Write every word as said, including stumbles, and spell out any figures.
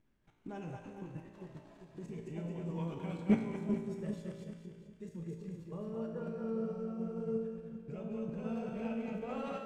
None of that. This will get you the world. This will get you